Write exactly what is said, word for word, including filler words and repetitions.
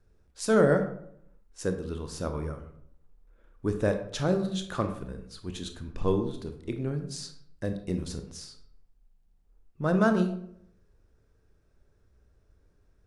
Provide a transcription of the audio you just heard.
"Sir," said the little Savoyard, with that childish confidence which is composed of ignorance and innocence, "my money."